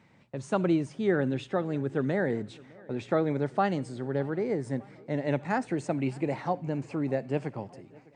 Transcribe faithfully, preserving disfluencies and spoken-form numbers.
If somebody is here and they're struggling with their marriage, or they're struggling with their finances, or whatever it is, and, and, and a pastor is somebody who's going to help them through that difficulty.